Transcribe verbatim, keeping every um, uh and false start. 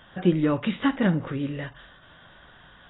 Gli occhi, sta tranquilla.